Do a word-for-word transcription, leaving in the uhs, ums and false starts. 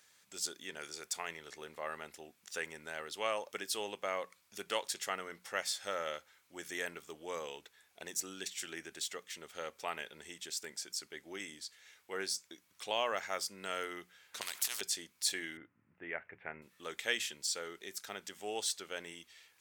There's a, you know, there's a tiny little environmental thing in there as well, but it's all about the Doctor trying to impress her with the end of the world, and it's literally the destruction of her planet, and he just thinks it's a big wheeze. Whereas Clara has no connectivity to the Akatan location, so it's kind of divorced of any